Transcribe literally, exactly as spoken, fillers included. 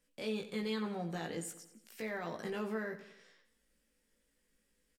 a, an animal that is feral, and over